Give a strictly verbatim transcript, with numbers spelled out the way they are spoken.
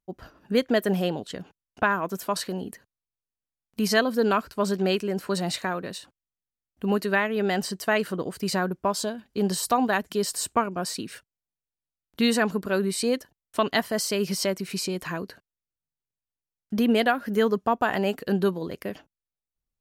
op, wit met een hemeltje. Pa had het vastgeniet. Diezelfde nacht was het meetlint voor zijn schouders. De mortuariummensen twijfelden of die zouden passen in de standaardkist Sparmassief. Duurzaam geproduceerd, van F S C gecertificeerd hout. Die middag deelden papa en ik een dubbellikker.